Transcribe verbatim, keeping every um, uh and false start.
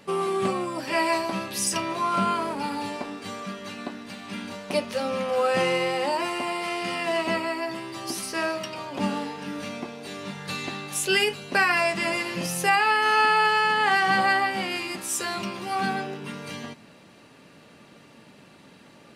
Who helps someone get them where someone sleep by their side, someone